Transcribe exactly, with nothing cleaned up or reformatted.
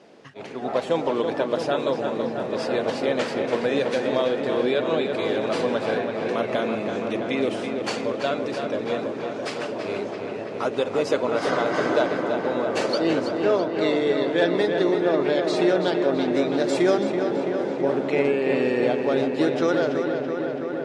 Preocupación por lo que está pasando, como decía recién, es por medidas que ha tomado este gobierno y que de alguna forma ya marcan despidos importantes y también eh, advertencia con relación a la sanitaria. Sí, no, que realmente uno reacciona con indignación porque a cuarenta y ocho horas de